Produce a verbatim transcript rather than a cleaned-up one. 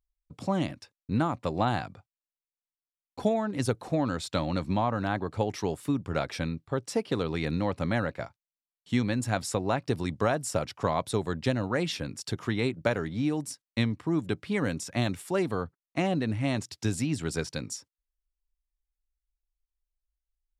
The plant, not the lab. Corn is a cornerstone of modern agricultural food production, particularly in North America. Humans have selectively bred such crops over generations to create better yields, improved appearance and flavor, and enhanced disease resistance.